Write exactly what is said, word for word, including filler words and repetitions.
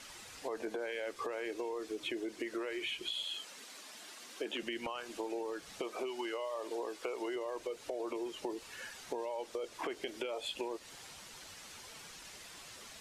Lord, today I pray, Lord, that you would be gracious, that you be mindful, Lord, of who we are, Lord, that we are but mortals. We're, we're all but quick and dust, Lord.